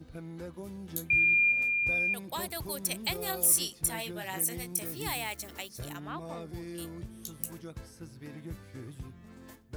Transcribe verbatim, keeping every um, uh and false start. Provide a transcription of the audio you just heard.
Da kwadago ta N L C ta yi barazanar tafiya yajin aiki a makon gobe.